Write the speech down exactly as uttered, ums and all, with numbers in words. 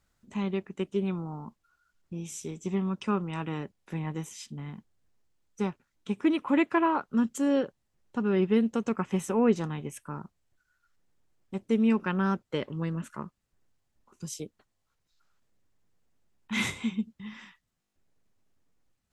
体力的にもいいし、自分も興味ある分野ですしね。じゃあ逆にこれから夏、多分イベントとかフェス多いじゃないですか。やってみようかなって思いますか、今年。